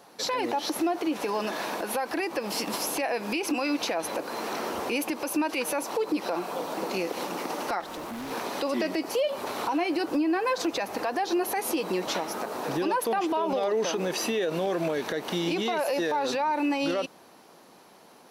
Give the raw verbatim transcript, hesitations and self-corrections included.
Мешает, а посмотрите, он закрыт вся, весь мой участок. Если посмотреть со спутника карту, то вот эта тень, она идет не на наш участок, а даже на соседний участок. Дело У нас в том, там что болото. нарушены все нормы, какие и есть. И пожарные.